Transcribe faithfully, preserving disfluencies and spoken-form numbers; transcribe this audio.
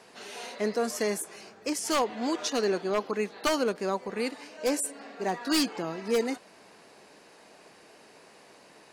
Entonces, eso, mucho de lo que va a ocurrir, todo lo que va a ocurrir es gratuito y en este